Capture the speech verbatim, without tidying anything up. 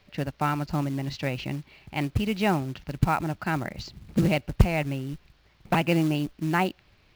to the Farmers Home Administration, and Peter Jones for the Department of Commerce, who had prepared me by giving me night